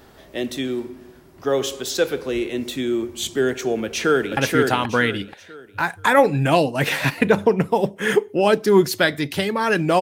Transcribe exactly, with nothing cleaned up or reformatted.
and to grow specifically into spiritual maturity. And if you're Tom Brady, I, I don't know. Like, I don't know what to expect. It came out of nowhere.